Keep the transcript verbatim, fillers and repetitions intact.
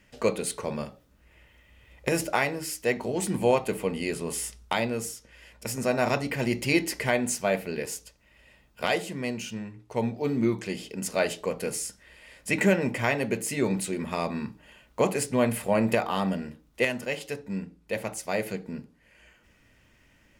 Gottes komme. Es ist eines der großen Worte von Jesus, eines, das in seiner Radikalität keinen Zweifel lässt. Reiche Menschen kommen unmöglich ins Reich Gottes. Sie können keine Beziehung zu ihm haben. Gott ist nur ein Freund der Armen, der Entrechteten, der Verzweifelten.